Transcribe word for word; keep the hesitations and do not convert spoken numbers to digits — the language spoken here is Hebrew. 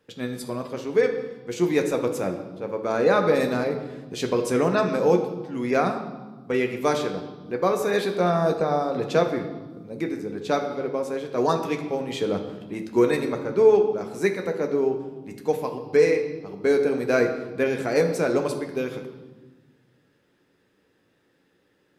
שני ניצחונות חשובים, ושוב יצא בצל. עכשיו, הבעיה בעיניי זה שברצלונה מאוד תלויה ביריבה שלה. לברסה יש את ה... את ה... לצ'אבי, נגיד את זה, לצ'אבי ולברסה יש את ה-one trick pony שלה. להתגונן עם הכדור, להחזיק את הכדור, לתקוף הרבה, הרבה יותר מדי דרך האמצע, לא מספיק דרך...